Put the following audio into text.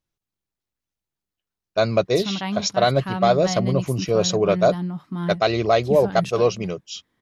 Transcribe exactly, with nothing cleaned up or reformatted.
Tanmateix, estaran equipades amb una funció de seguretat que talli l'aigua al cap de dos minuts.